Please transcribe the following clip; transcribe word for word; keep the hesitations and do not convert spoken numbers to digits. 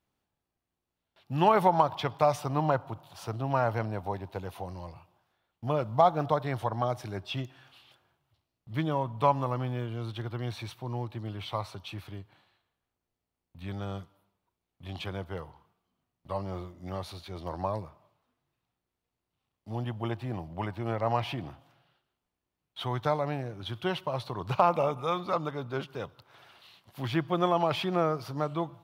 Noi vom accepta să nu mai, put- să nu mai avem nevoie de telefonul ăla. Mă, bag în toate informațiile, ci vine o doamnă la mine și zice că trebuie să-i spun ultimele șase cifre din, din C N P-ul. Doamne, nu o să sunteți normală? Unde e buletinul? Buletinul era mașină. S-a uitat la mine, zice, tu ești pastorul? Da, da, da, înseamnă că ești deștept. Fugi până la mașină să-mi aduc